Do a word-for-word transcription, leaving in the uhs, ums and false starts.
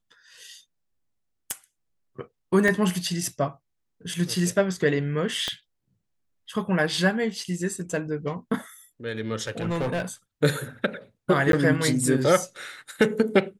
Honnêtement, je l'utilise pas. Je l'utilise Ok. pas parce qu'elle est moche. Je crois qu'on l'a jamais utilisée, cette salle de bain. Mais elle est moche à On quel en point? est à... Non, elle est Ne vraiment l'utilisez pas. hideuse.